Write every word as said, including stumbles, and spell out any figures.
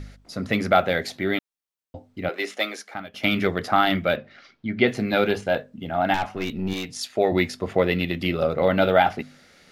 some things about their experience. You know, these things kind of change over time, but you get to notice that, you know, an athlete needs four weeks before they need a deload, or another athlete